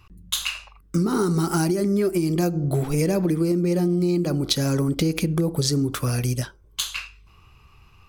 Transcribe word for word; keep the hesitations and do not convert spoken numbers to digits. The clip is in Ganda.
Maama alya nnyo endaggu era buli lwe mbeera ngenda mu kyalo nteekeddwa okuzimutwalira.